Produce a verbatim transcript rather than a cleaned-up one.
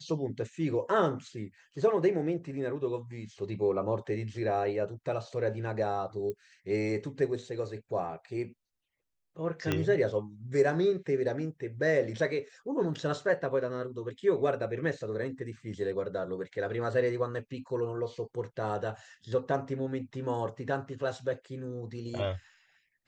questo punto è figo. Anzi, ci sono dei momenti di Naruto che ho visto, tipo la morte di Jiraiya, tutta la storia di Nagato e tutte queste cose qua, che porca Sì. miseria, sono veramente, veramente belli. Cioè che uno non se l'aspetta poi da Naruto, perché io, guarda, per me è stato veramente difficile guardarlo, perché la prima serie di quando è piccolo non l'ho sopportata, ci sono tanti momenti morti, tanti flashback inutili. Eh.